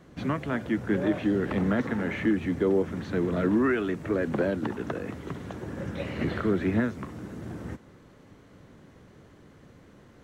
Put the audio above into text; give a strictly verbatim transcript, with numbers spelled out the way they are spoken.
It's not like you could, if you're in McEnroe's shoes, you go off and say, well, I really played badly today. Because he hasn't.